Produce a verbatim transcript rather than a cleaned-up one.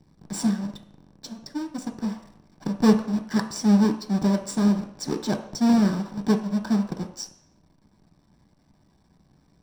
A sound, gentle as a breath, had broken the absolute and dead silence which up to now had given her confidence.